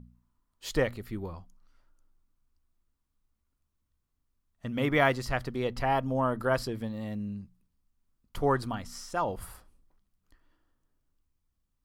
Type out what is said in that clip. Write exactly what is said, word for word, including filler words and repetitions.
shtick, if you will. And maybe I just have to be a tad more aggressive in, in towards myself